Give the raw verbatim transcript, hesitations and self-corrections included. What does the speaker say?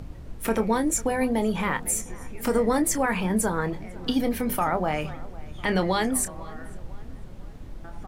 For the ones wearing many hats, for the ones who are hands-on, even from far away, and the ones